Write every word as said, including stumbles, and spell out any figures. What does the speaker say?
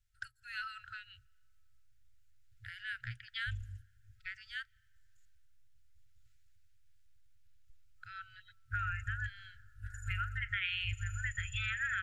thức khuya hơn không? Đấy là cái thứ nhất. Cái thứ nhất. Còn rồi đó, về vấn đề này, về vấn đề thời gian á,